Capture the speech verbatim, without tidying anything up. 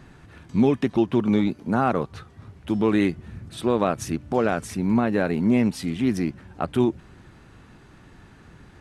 multikultúrny národ. Tu boli Slováci, Poľáci, Maďari, Nemci, Židi a tu